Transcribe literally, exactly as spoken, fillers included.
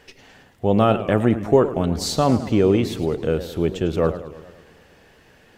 Well, not every port on some P O E sw uh, switches are